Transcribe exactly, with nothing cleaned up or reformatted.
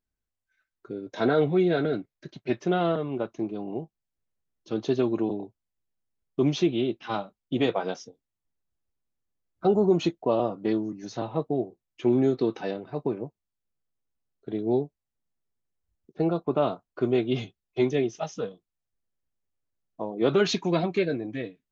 그 다낭 호이안은 특히 베트남 같은 경우 전체적으로 음식이 다 입에 맞았어요. 한국 음식과 매우 유사하고 종류도 다양하고요. 그리고 생각보다 금액이 굉장히 쌌어요. 어, 여덟 식구가 함께 갔는데